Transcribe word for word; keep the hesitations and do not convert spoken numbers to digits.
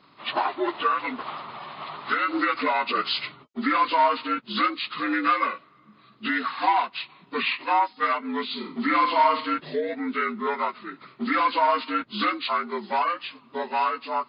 Straftäter werden wir Klartext. Wir als AfD sind Kriminelle, die hart bestraft werden müssen. Wir als AfD proben den Bürgerkrieg. Wir als AfD sind ein gewaltbereiter